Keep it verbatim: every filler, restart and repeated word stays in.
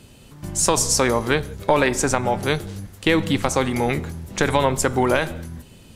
sos sojowy, olej sezamowy, kiełki fasoli mung, czerwoną cebulę,